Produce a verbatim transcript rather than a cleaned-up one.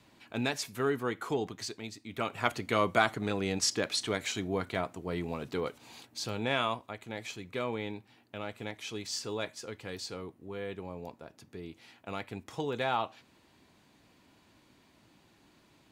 And that's very, very cool because it means that you don't have to go back a million steps to actually work out the way you want to do it. So now I can actually go in and I can actually select, okay, so where do I want that to be? And I can pull it out.